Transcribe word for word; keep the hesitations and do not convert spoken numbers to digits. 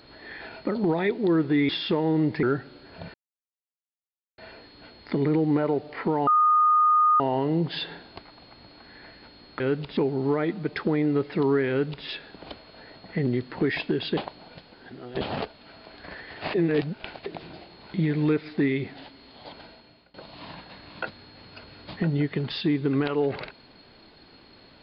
But right where the sewn tier, the little metal prongs, so right between the threads, and you push this in, and then you lift the, and you can see the metal